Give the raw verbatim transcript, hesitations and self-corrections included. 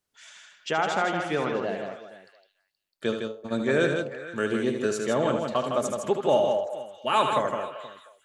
Josh, how are you feeling today? Feeling good. Ready to get this going. Talking about some football. Wild card.